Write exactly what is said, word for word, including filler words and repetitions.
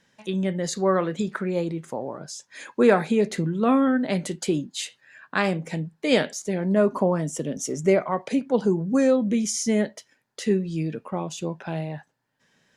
in this world that he created for us. We are here to learn and to teach. I am convinced there are no coincidences. There are people who will be sent to you to cross your path.